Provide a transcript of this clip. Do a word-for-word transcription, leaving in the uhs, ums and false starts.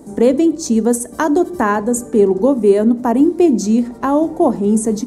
preventivas adotadas pelo governo para impedir a ocorrência de